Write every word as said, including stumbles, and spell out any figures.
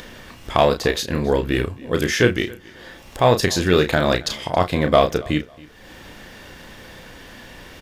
politics and worldview, or there should be. Politics is really kind of like talking about the people.